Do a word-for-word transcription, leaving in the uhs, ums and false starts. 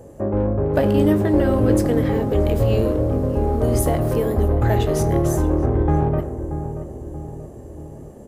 But you never know what's going to happen if you lose that feeling of preciousness.